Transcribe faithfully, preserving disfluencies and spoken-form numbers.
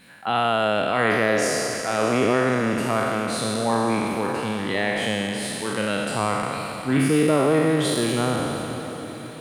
Uh, Alright guys, uh, we are going to be talking some more week fourteen reactions. We're going to talk briefly about waivers. There's not